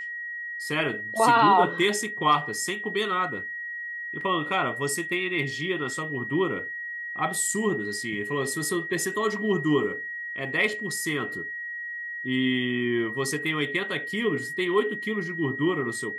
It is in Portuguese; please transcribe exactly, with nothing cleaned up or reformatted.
Sério, Uau! segunda, terça e quarta, sem comer nada. Ele falando, cara, você tem energia na sua gordura absurdas, assim. Ele falou, se o seu percentual de gordura é dez por cento e você tem oitenta quilos, você tem oito quilos de gordura no seu